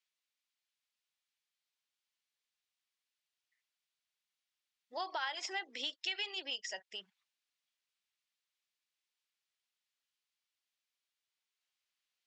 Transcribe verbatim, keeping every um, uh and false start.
वो बारिश में भीग के भी नहीं भीग सकती।